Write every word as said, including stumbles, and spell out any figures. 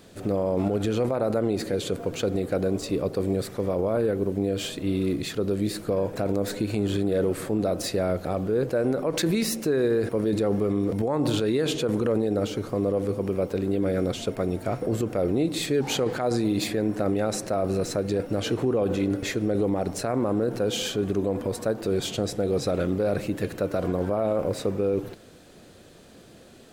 No, Młodzieżowa Rada Miejska jeszcze w poprzedniej kadencji o to wnioskowała, jak również i środowisko tarnowskich inżynierów, fundacja, aby ten oczywisty, powiedziałbym, błąd, że jeszcze w gronie naszych honorowych obywateli nie ma Jana Szczepanika, uzupełnić. Przy okazji święta miasta, w zasadzie naszych urodzin, siódmego marca, mamy też drugą postać, to jest Szczęsnego Zaręby, architekta Tarnowa, osobę,